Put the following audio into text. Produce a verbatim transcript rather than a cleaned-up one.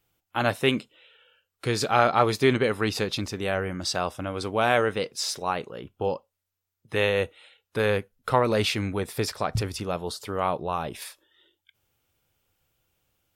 And I think, because I, I was doing a bit of research into the area myself, and I was aware of it slightly, but the the correlation with physical activity levels throughout life